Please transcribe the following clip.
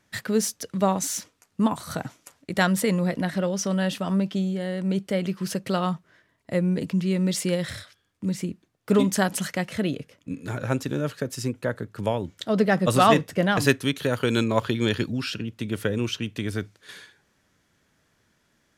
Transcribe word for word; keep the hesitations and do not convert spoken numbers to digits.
Ich wusste, was machen. In diesem Sinn. Und hat nachher auch so eine schwammige äh, Mitteilung rausgelassen. Ähm, irgendwie, wir sind, echt, wir sind grundsätzlich gegen Krieg. Haben Sie nicht einfach gesagt, Sie sind gegen Gewalt? Oder gegen also Gewalt, es hat, genau. Es hätte wirklich auch können nach irgendwelchen Ausschreitungen, Fanausschreitungen, es hat